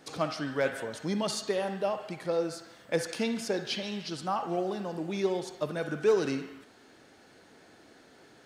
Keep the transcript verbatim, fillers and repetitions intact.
country read for us. We must stand up because, as King said, change does not roll in on the wheels of inevitability.